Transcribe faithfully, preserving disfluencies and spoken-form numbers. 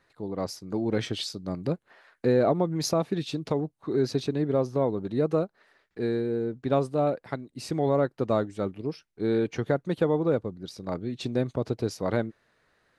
olur aslında uğraş açısından da. E, ama bir misafir için tavuk e, seçeneği biraz daha olabilir. Ya da e, biraz daha hani isim olarak da daha güzel durur. E, çökertme kebabı da yapabilirsin abi. İçinde hem patates var hem